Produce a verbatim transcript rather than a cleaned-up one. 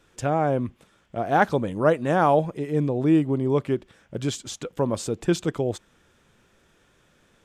time uh, acclimating. Right now in the league, when you look at uh, just st- from a statistical